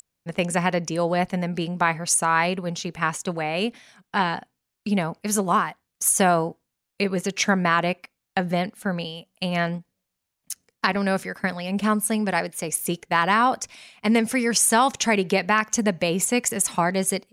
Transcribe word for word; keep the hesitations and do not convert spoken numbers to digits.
the things I had to deal with, and then being by her side when she passed away, uh, you know, it was a lot. So it was a traumatic event for me. And I don't know if you're currently in counseling, but I would say seek that out. And then for yourself, try to get back to the basics as hard as it